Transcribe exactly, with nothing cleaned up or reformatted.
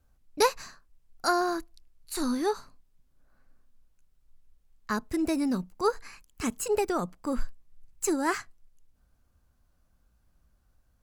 네? 아, 저요? 아픈 데는 없고 다친 데도 없고 좋아.